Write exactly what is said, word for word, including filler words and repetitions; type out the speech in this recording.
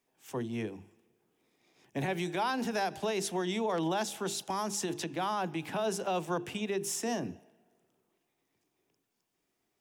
for you? And have you gotten to that place where you are less responsive to God because of repeated sin?